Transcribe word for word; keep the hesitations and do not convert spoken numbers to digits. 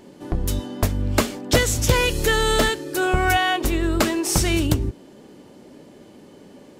Just take a look around you and see